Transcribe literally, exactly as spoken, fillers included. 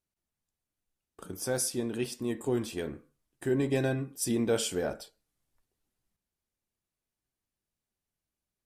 Prinzesschen richten ihr Krönchen, Königinnen ziehen das Schwert.